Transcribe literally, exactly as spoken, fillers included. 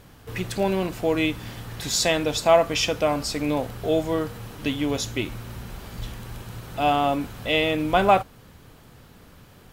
P twenty-one forty to send a startup and shutdown signal over the U S B. Um, and my laptop